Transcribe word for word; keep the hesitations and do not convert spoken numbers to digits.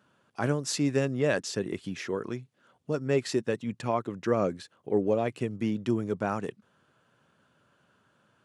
I don't see then yet, said Icky shortly. What makes it that you talk of drugs, or what I can be doing about it?